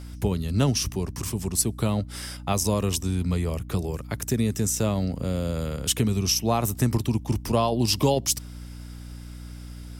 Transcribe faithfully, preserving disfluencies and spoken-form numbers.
Ponha não expor, por favor, o seu cão às horas de maior calor. Há que terem atenção uh, às queimaduras solares, a temperatura corporal, os golpes de